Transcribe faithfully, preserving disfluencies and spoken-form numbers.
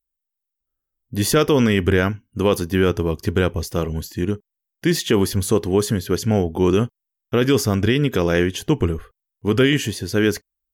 десятого ноября, двадцать девятого октября по старому стилю, тысяча восемьсот восемьдесят восьмого года родился Андрей Николаевич Туполев, выдающийся советский